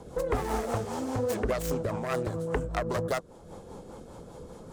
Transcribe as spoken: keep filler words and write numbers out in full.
Тебя отсюда манят облака.